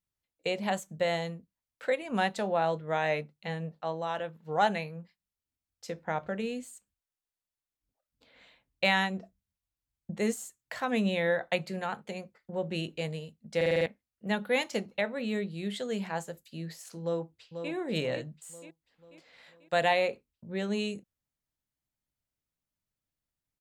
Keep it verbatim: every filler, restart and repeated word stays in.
It has been pretty much a wild ride and a lot of running to properties. And this coming year, I do not think will be any different. Now, granted, every year usually has a few slow periods, but I really